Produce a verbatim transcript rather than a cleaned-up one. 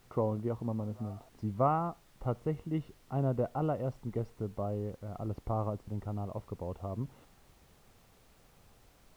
Crow, wie auch immer man es nennt. Sie war tatsächlich einer der allerersten Gäste bei äh, Alles Paare, als wir den Kanal aufgebaut haben.